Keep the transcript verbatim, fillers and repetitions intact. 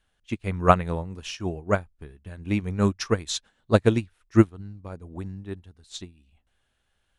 She came running along the shore, rapid and leaving no trace, like a leaf driven by the wind into the sea.